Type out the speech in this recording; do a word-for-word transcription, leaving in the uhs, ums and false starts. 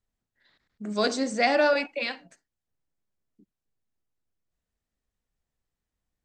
Vou de zero a oitenta.